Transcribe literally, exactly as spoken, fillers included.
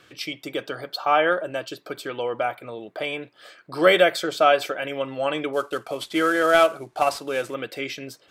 cheat to get their hips higher, and that just puts your lower back in a little pain. Great exercise for anyone wanting to work their posterior out who possibly has limitations